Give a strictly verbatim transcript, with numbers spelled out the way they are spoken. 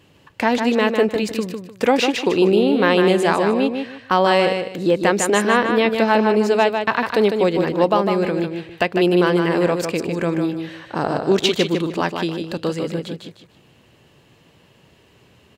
Každý má ten prístup trošičku iný, má iné záujmy, ale je tam snaha nejak to harmonizovať a ak to nepôjde na globálnej úrovni, tak minimálne na európskej úrovni určite budú tlaky toto zjednotiť.